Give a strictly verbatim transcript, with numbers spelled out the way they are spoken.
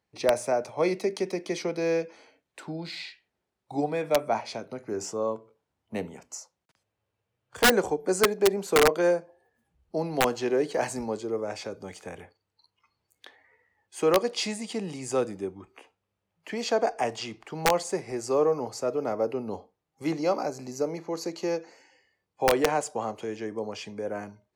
جسدهای تکه تکه شده توش گمه و وحشتناک به حساب نمیاد. خیلی خوب، بذارید بریم سراغ اون ماجرایی که از این ماجرا وحشتناک تره. سراغ چیزی که لیزا دیده بود. توی شب عجیب تو مارس هزار و نهصد و نود و نه ویلیام از لیزا میپرسه که پایه هست با هم تا یه جایی با ماشین برن.